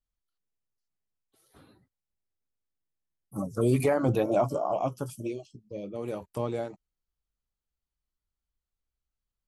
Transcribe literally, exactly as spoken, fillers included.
آه، فريق جامد يعني، أك- اكتر فريق واخد دوري ابطال يعني.